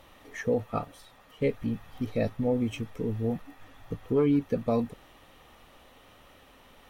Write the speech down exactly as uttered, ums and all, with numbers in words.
show house, happy he had mortgage approval but worried about the